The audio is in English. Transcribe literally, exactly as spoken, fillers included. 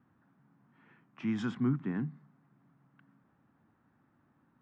Jesus moved in.